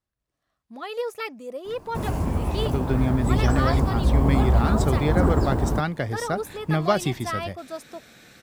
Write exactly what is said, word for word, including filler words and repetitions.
मैले उसलाई धेरै पटक भने कि दुनिया में दी जाने वाली फांसियों में ईरान, सऊदी अरब और पाकिस्तान का हिस्सा नवासी फीसद है।